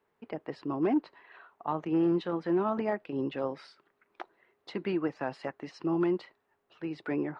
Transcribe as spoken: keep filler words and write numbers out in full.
at this moment all the angels and all the archangels to be with us at this moment. Please bring your